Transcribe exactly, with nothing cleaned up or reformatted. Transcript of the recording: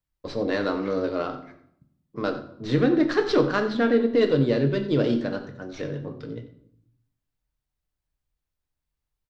そうね、だだから、まあ、自分で価値を感じられる程度にやる分にはいいかなって感じだよね、本当にね。